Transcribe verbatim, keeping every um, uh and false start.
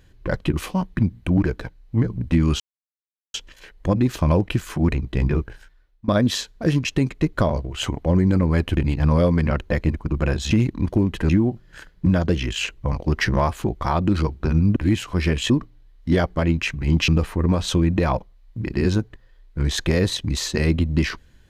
Aquilo foi uma pintura, cara. Meu Deus. Podem falar o que for, entendeu? Mas a gente tem que ter calma. O São Paulo ainda não é Turini, não é o melhor técnico do Brasil, enquanto nada disso. Vamos continuar focado, jogando isso, Rogério Ceni, e aparentemente da formação ideal, beleza? Não esquece, me segue, deixa